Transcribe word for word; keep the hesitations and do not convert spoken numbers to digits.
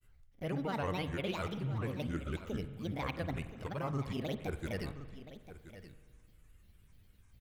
பெரும்பாலான எடை அதிகமான இளைஞர்களுக்கு இந்த அட்டவணை தவறான தீர்வை தருகிறது.